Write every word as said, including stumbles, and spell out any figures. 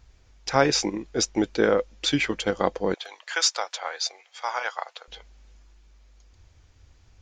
Tyson ist mit der Psychotherapeutin Krista Tyson verheiratet.